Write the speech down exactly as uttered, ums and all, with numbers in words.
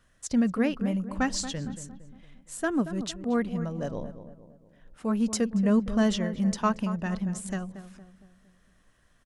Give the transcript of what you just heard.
asked him a great many questions, some of which bored him a little, for he took no pleasure in talking about himself.